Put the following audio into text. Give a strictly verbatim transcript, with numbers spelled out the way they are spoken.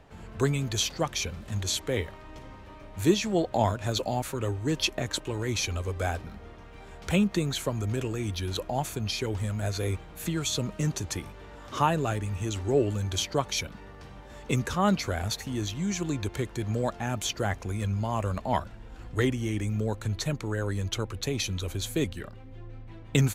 bringing destruction and despair. Visual art has offered a rich exploration of Abaddon. Paintings from the Middle Ages often show him as a fearsome entity, highlighting his role in destruction. In contrast, he is usually depicted more abstractly in modern art, radiating more contemporary interpretations of his figure. In